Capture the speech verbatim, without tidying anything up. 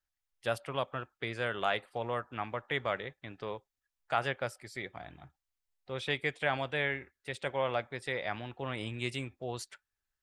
Just হলো আপনার পেজের লাইক ফলোয়ার নাম্বারটাই বাড়ে, কিন্তু কাজের কাজ কিছুই হয় না। তো সেই ক্ষেত্রে আমাদের চেষ্টা করা লাগবে যে এমন কোনো এঙ্গেজিং পোস্ট